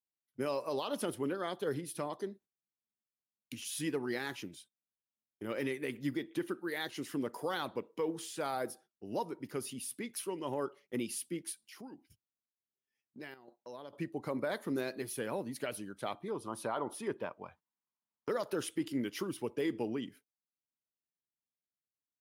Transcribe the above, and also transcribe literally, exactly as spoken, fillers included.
You know, a lot of times when they're out there, he's talking, you see the reactions, you know, and they, they, you get different reactions from the crowd, but both sides love it because he speaks from the heart and he speaks truth. Now, a lot of people come back from that and they say, oh, these guys are your top heels. And I say, I don't see it that way. They're out there speaking the truth, what they believe.